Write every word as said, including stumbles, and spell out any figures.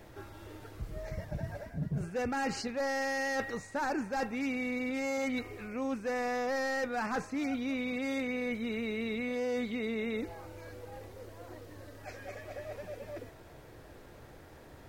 ز مشرق سر زدی روز حسی